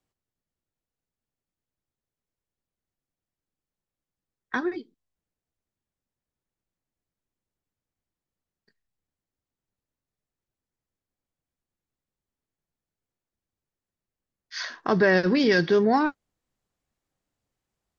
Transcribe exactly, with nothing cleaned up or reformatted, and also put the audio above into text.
Ah oui. Ah ben oui, euh, deux mois.